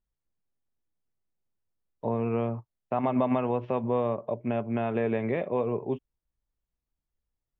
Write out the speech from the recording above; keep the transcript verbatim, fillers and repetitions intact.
और सामान वामान वो सब अपने अपने ले लेंगे। और उस